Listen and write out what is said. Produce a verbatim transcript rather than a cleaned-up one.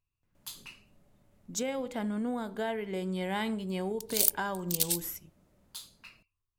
Je, utanunua gari lenye rangi nyeupe au nyeusi?